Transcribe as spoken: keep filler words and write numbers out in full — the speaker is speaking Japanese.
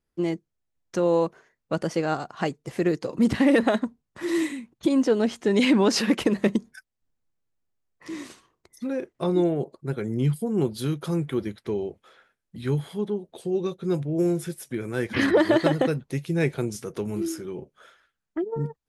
ネット私が入ってフルートみたいな近所の人に申し訳ない。それ、あの、なんか日本の住環境でいくと、よほど高額な防音設備がない限り、なかなかできない感じだと思うんですけど、ん